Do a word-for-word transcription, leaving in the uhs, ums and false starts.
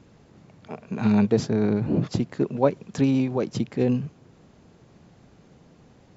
uh there's a chicken white three white chicken